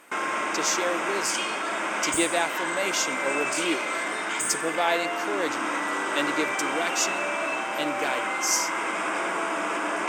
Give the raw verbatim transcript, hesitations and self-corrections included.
to share wisdom, to give affirmation or rebuke, to provide encouragement, and to give direction and guidance.